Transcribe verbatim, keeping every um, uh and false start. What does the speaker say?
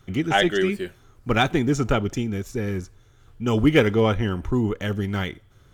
get to I sixty. Agree with you. But I think this is the type of team that says, no, we got to go out here and prove every night